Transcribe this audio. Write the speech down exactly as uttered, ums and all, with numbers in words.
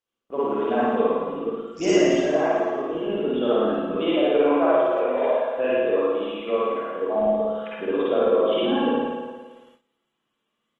proprio financo, viene generato un isolamento, viene prenotato per territori dello Stato vaccinale